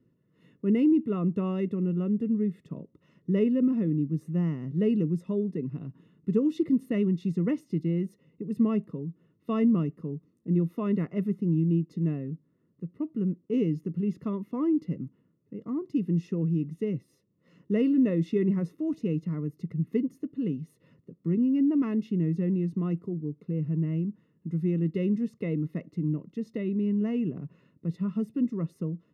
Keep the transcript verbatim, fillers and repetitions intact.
When Amy Bland died on a London rooftop, Layla Mahoney was there. Layla was holding her. But all she can say when she's arrested is, it was Michael. Find Michael, and you'll find out everything you need to know. The problem is the police can't find him. They aren't even sure he exists. Layla knows she only has forty-eight hours to convince the police that bringing in the man she knows only as Michael will clear her name and reveal a dangerous game affecting not just Amy and Layla, but her husband Russell